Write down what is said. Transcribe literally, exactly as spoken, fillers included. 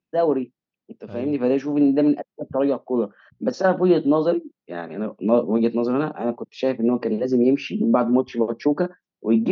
الدوري. انت ايوه. فاهمني؟ فده اشوف ان ده من اسباب تراجع كولر. بس انا في وجهه نظري، يعني انا ن- وجهه نظري انا انا كنت شايف ان هو كان لازم يمشي من بعد ماتش باتشوكا ويجي